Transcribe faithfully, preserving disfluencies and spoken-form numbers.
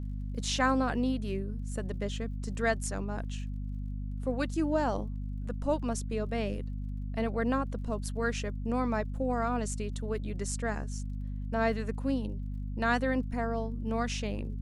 "It shall not need you," said the bishop, "to dread so much. For wit you well, the Pope must be obeyed, and it were not the Pope's worship nor my poor honesty to wit you distressed, neither the Queen, neither in peril nor shame,